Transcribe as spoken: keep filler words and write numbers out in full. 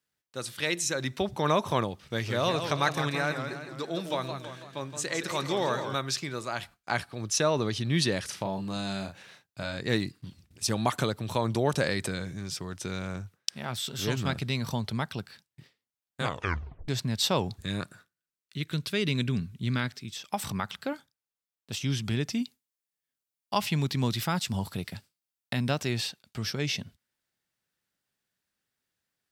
Dat vreten ze die popcorn ook gewoon op, weet je wel? Dat maakt helemaal niet uit de, de omvang van... Ze eten gewoon door, maar misschien dat het eigenlijk, eigenlijk om hetzelfde wat je nu zegt van... Uh, uh, ja, het is heel makkelijk om gewoon door te eten in een soort... Uh, ja, soms ritme. Maak je dingen gewoon te makkelijk. Ja. Dus net zo. Ja. Je kunt twee dingen doen. Je maakt iets afgemakkelijker, dat is usability. Of je moet die motivatie omhoog krikken. En dat is persuasion.